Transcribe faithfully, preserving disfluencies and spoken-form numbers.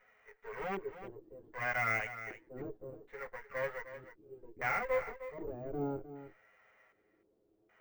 era interessato, c'era qualcosa di legale, era